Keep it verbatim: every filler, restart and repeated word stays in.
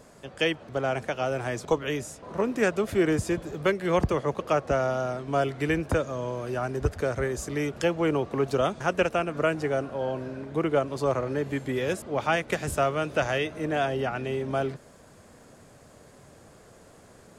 qayb balaaran ka qaadan hayso kobciis runtii hadduu fiirisid bangiga horta wuxuu ka qaataa maalgelinta oo yani dadka reesli qayb weyn oo kula jira hadda rataana branchigan oo gurigan u soo rarnay B B S waxay ka xisaaban tahay in ay yani maal